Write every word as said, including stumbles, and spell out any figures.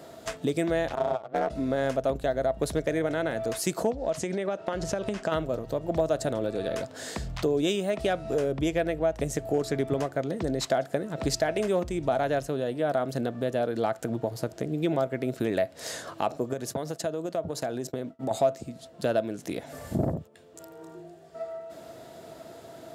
लेकिन मैं अगर आप मैं बताऊं कि अगर आपको इसमें करियर बनाना है तो सीखो, और सीखने के बाद पाँच छः साल कहीं काम करो तो आपको बहुत अच्छा नॉलेज हो जाएगा। तो यही है कि आप बीए करने के बाद कहीं से कोर्स से डिप्लोमा कर लें, देन स्टार्ट करें। आपकी स्टार्टिंग जो होती है बारह हज़ार से हो जाएगी, आराम से नब्बे हज़ार लाख तक भी पहुँच सकते हैं, क्योंकि मार्केटिंग फील्ड है। आपको अगर रिस्पॉन्स अच्छा दोगे तो आपको सैलरीज में बहुत ही ज़्यादा मिलती है।